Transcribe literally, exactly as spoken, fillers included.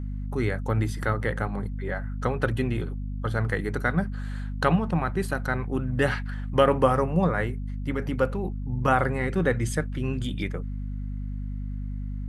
Aku ya kondisi kalau kayak kamu itu ya, kamu terjun di perusahaan kayak gitu karena kamu otomatis akan udah baru-baru mulai tiba-tiba tuh barnya itu udah di set tinggi gitu.